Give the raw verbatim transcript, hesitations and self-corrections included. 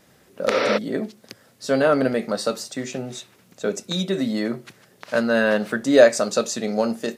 to the u. So now I'm going to make my substitutions. So it's e to the u, and then for dx I'm substituting one fifth